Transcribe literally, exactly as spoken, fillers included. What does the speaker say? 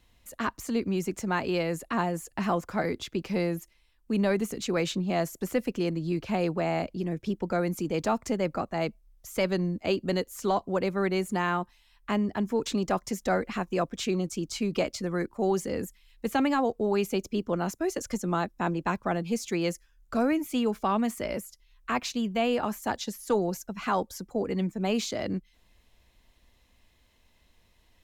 It's absolute music to my ears as a health coach, because we know the situation here, specifically in the U K, where, you know, people go and see their doctor, they've got their seven, eight minute slot, whatever it is now. And unfortunately, doctors don't have the opportunity to get to the root causes. But something I will always say to people, and I suppose it's because of my family background and history, is go and see your pharmacist. Actually, they are such a source of help, support, and information.